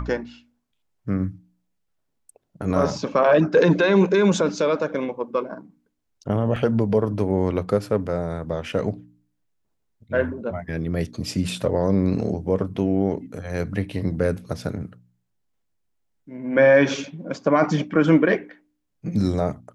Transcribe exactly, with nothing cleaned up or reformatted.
تاني. مم. انا بس فانت انت ايه ايه مسلسلاتك المفضله يعني؟ انا بحب برضو لاكاسا، ب- بعشقه. اللي حلو ده. هو يعني ما يتنسيش طبعا. وبرضو بريكنج باد مثلا. ماشي، ما استمعتش بريزون بريك؟ لا.